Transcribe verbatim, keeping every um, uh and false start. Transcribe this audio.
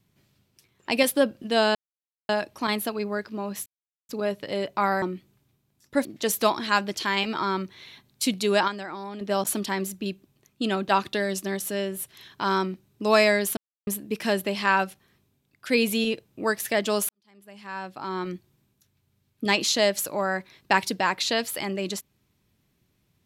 I guess the the clients that we work most with are um, just don't have the time um, to do it on their own. They'll sometimes be, you know, doctors, nurses, um, lawyers, sometimes because they have crazy work schedules. Sometimes they have um, night shifts or back-to-back shifts, and they just